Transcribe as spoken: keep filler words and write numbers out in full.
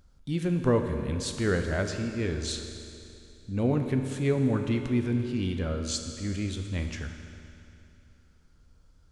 Even broken in spirit as he is, no one can feel more deeply than he does the beauties of nature.